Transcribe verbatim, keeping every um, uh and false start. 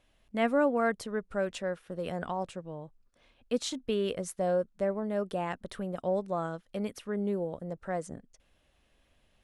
Never a word to reproach her for the unalterable. It should be as though there were no gap between the old love and its renewal in the present.